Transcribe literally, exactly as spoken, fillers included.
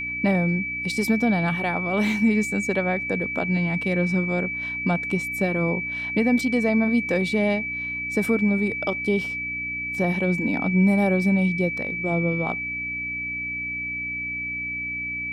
Nevím, ještě jsme to nenahrávali, takže jsem se dala, jak to dopadne, nějaký rozhovor matky s dcerou. Mně tam přijde zajímavý to, že se furt mluví o těch, co je hrozný, o nenarozených dětech, bla, bla, bla.